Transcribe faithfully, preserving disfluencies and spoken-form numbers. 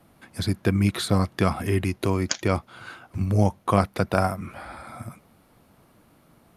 ja sitten miksaat ja editoit ja muokkaat tätä